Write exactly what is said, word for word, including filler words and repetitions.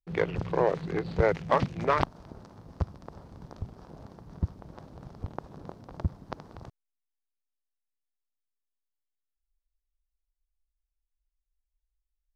get it across is that us not